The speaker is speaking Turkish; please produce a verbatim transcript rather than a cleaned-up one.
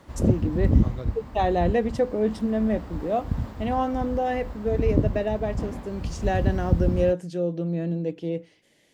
gibi Anladım. kriterlerle birçok ölçümleme yapılıyor. Hani o anlamda hep böyle ya da beraber çalıştığım kişilerden aldığım yaratıcı olduğum yönündeki